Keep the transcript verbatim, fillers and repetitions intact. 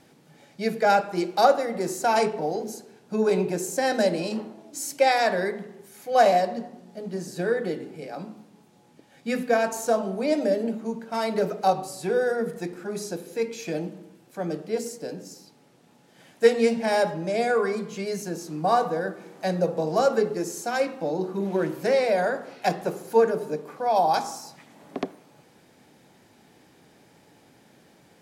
You've got the other disciples who in Gethsemane scattered, fled, and deserted him. You've got some women who kind of observed the crucifixion from a distance. Then you have Mary, Jesus' mother, and the beloved disciple who were there at the foot of the cross.